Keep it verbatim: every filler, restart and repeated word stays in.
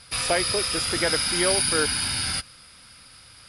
cycle it just to get a feel for